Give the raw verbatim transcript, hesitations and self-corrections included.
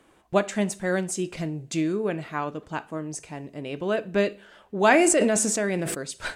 what transparency can do and how the platforms can enable it. But why is it necessary in the first place?